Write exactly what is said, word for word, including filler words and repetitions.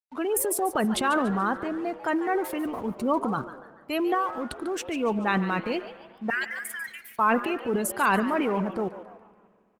ઓગણીસો પંચાણુંમાં તેમને કન્નડ ફિલ્મ ઉદ્યોગમાં તેમના ઉત્કૃષ્ટ યોગદાન માટે દાદા સાહેબ ફાળકે પુરસ્કાર મળ્યો હતો.